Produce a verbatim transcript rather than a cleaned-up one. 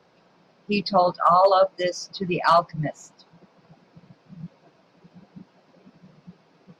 He told all of this to the alchemist.